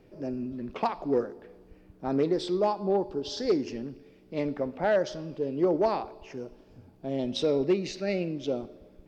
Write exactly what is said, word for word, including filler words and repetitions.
than, than clockwork. I mean, it's a lot more precision in comparison to your watch. Uh, and so these things uh,